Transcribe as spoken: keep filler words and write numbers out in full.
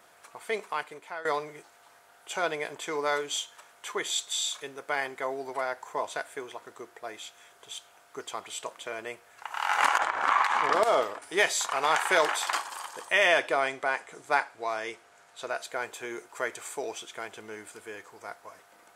I think I can carry on turning it until those twists in the band go all the way across. That feels like a good place, just good time to stop turning. Whoa, yes, and I felt the air going back that way, so that's going to create a force that's going to move the vehicle that way.